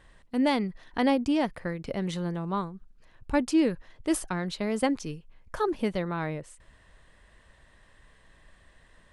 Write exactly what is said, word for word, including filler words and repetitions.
And then an idea occurred to M. Gillenormand. "Pardieu, this armchair is empty. Come hither, Marius."